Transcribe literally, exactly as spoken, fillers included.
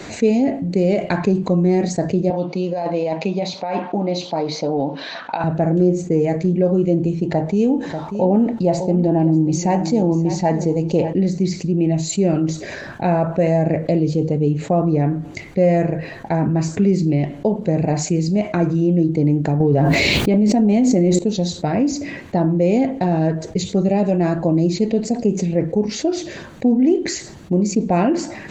fer d'aquell comerç, d'aquella botiga, d'aquell espai, un espai segur, per mig d'aquell logo identificatiu on ja estem donant un missatge, un missatge de que les discriminacions per L G T B I-fòbia, per masclisme o per racisme, allí no hi tenen cabuda. I a més a més, en aquests espais també es podrà donar a conèixer tots aquells recursos públics municipals